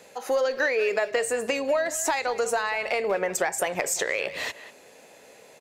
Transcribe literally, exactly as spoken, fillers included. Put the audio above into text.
will agree that this is the worst title design in women's wrestling history.